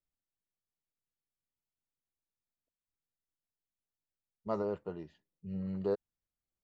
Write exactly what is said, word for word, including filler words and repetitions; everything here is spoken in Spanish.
Vale, ves pelis.